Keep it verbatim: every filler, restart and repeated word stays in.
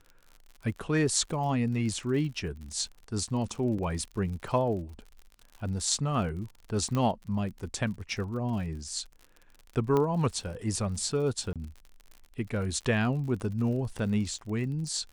A clear sky in these regions does not always bring cold, and the snow does not make the temperature rise. The barometer is uncertain. It goes down with the north and east winds